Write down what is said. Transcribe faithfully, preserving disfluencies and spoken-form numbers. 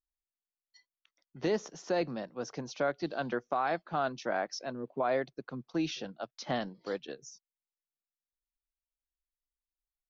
This segment was constructed under five contracts and required the completion of ten bridges.